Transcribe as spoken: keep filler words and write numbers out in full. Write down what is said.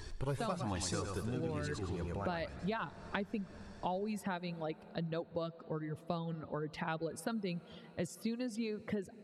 But I flatter myself that nobody's using a black. But yeah, I think always having like a notebook or your phone or a tablet, something, as soon as you, because